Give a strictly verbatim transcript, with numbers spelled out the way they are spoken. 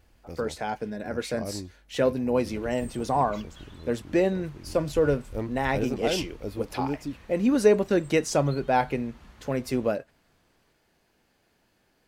first half, and then ever since Sheldon Neuse ran into his arm, there's been some sort of nagging issue with Ty. And he was able to get some of it back in twenty-two, but